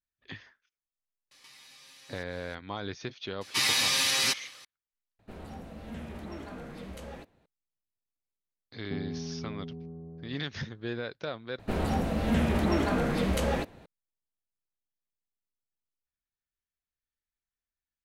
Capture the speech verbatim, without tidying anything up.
Ee, maalesef cevap hipokampüsmüş. Ee, sanırım. Yine mi? Beyler, tamam ver.